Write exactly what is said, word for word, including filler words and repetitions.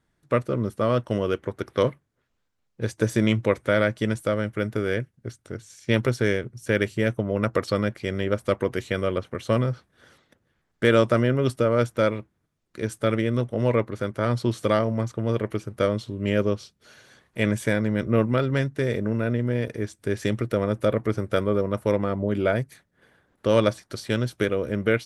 parte donde estaba como de protector, este, sin importar a quién estaba enfrente de él. Este, siempre se, se erigía como una persona quien iba a estar protegiendo a las personas. Pero también me gustaba estar, estar viendo cómo representaban sus traumas, cómo representaban sus miedos en ese anime. Normalmente en un anime, este, siempre te van a estar representando de una forma muy light todas las situaciones, pero en Berserk